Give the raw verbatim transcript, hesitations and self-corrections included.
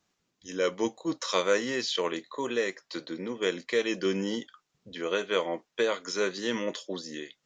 Il a beaucoup travaillé sur les collectes de Nouvelle-Calédonie du révérend père Xavier Montrouzier.